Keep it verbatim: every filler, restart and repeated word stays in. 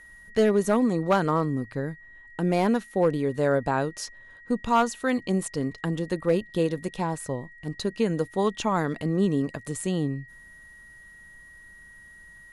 There was only one onlooker, a man of forty or thereabouts, who paused for an instant under the great gate of the castle and took in the full charm and meaning of the scene.